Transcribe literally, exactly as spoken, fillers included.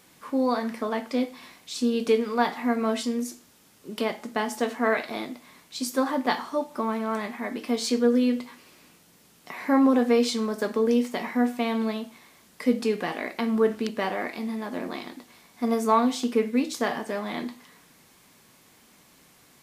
cool and collected. She didn't let her emotions get the best of her, and she still had that hope going on in her because she believed her motivation was a belief that her family could do better and would be better in another land. And as long as she could reach that other land,